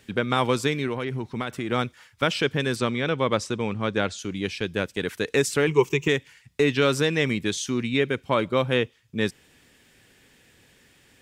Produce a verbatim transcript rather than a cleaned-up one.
به مواضع نیروهای حکومت ایران و شبه نظامیان وابسته به اونها در سوریه شدت گرفته. اسرائیل گفته که اجازه نمیده سوریه به پایگاه نظامی